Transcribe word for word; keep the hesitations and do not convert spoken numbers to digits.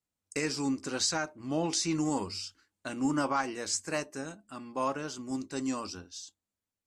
És un traçat molt sinuós, en una vall estreta amb vores muntanyoses.